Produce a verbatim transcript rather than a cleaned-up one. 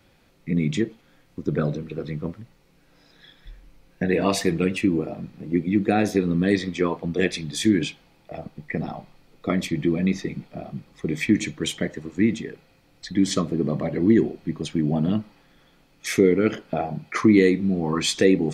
in Egypt with the Belgium Dredging Company. And they asked him, don't you, um, you, you guys did an amazing job on dredging the Suez uh, Canal. Can't you do anything um, for the future perspective of Egypt to do something about the real? Because we want to further um, create more stable